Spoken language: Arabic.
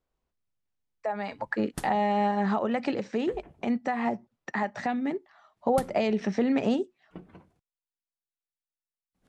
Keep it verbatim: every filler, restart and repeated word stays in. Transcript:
تمام اوكي، أه هقول لك الإفيه. انت هت... هتخمن هو اتقال في فيلم ايه.